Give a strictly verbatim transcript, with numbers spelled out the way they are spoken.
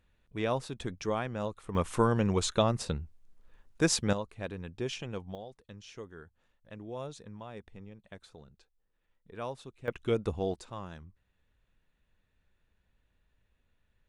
We also took dry milk from a firm in Wisconsin. This milk had an addition of malt and sugar and was, in my opinion, excellent. It also kept good the whole time.